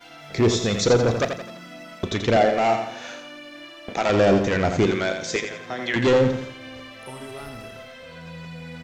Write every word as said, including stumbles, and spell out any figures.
kryssningsrobotar mot Ukraina, parallellt till den här filmen serien Hunger Games.